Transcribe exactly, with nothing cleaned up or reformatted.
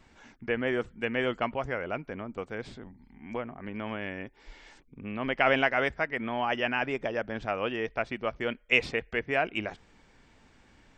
de medio de medio del campo hacia adelante, ¿no? Entonces, bueno, a mí no me no me cabe en la cabeza que no haya nadie que haya pensado, oye, esta situación es especial y las